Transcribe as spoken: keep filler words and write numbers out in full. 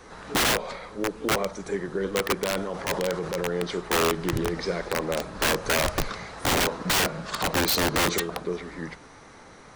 Well, we'll, we'll have to take a great look at that, and I'll probably have a better answer for you to give you exact on that. But uh, you know, obviously, those are those are huge.